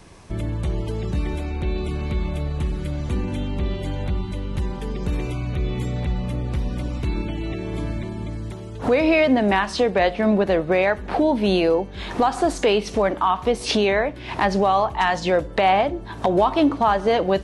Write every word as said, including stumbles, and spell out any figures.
We're here in the master bedroom with a rare pool view, lots of space for an office here, as well as your bed, a walk-in closet with